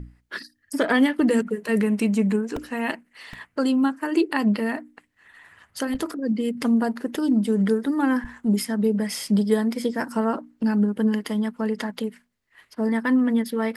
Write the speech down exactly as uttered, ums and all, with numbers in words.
Soalnya aku udah gonta-ganti judul tuh kayak lima kali ada. Soalnya tuh kalau di tempatku tuh judul tuh malah bisa bebas diganti sih Kak kalau ngambil penelitiannya kualitatif. Soalnya kan menyesuaikan